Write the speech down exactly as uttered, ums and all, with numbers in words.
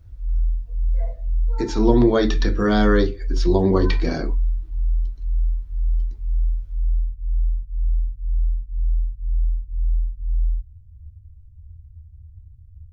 It's a long way to Tipperary, it's a long way to go.